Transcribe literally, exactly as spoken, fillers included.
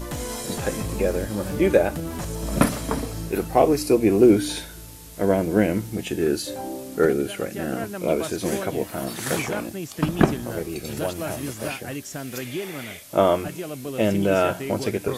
and tighten it together. And when I do that, it'll probably still be loose around the rim, which it is very loose right now. But obviously there's only a couple of pounds of pressure in it, or maybe even one pound of pressure. Um, and uh, once I get those